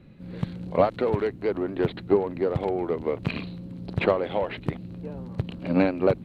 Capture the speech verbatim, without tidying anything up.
Well, I told Rick Goodwin just to go and get a hold of uh, Charlie Horsky, yeah. and then let